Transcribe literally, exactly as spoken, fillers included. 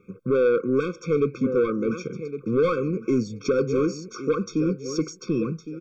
where left-handed people are mentioned. One is Judges twenty sixteen,